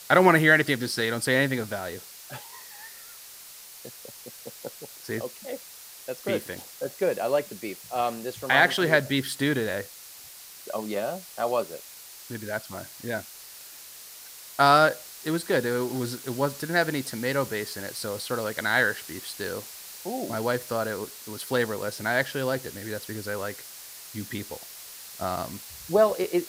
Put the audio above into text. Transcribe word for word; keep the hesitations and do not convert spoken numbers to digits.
I don't want to hear anything you have to say. Don't say anything of value. See? Okay. That's good. Beefing. That's good. I like the beef. Um, this I actually me... had beef stew today. Oh, yeah? How was it? Maybe that's my, yeah. Uh, it was good. It was, it was, didn't have any tomato base in it, so it's sort of like an Irish beef stew. Ooh. My wife thought it, it was flavorless, and I actually liked it. Maybe that's because I like you people. Um, well, it, it,